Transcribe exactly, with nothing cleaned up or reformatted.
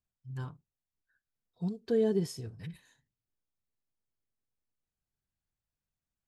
な、本当嫌ですよね。